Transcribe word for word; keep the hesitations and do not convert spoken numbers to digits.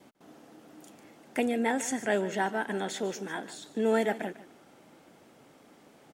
Canyamel s'agreujava en els seus mals, no era per anar.